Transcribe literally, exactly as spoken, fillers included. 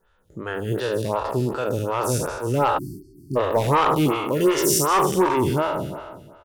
मैंने जब बाथरूम का दरवाज़ा खोला तो वहाँ एक बड़ी सी साँप को देखा।